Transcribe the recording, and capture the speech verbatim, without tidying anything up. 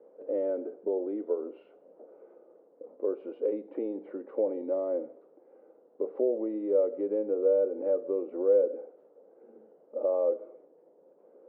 and believers, verses eighteen through twenty-nine. Before we uh, get into that and have those read, uh,